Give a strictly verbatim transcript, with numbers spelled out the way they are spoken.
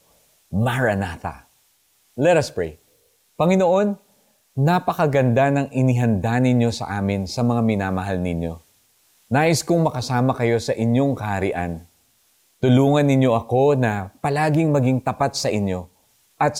Maranatha. Let us pray. Panginoon, napakaganda ng inihanda ninyo sa amin sa mga minamahal ninyo. Nais kong makasama kayo sa inyong kaharian. Tulungan ninyo ako na palaging maging tapat sa inyo at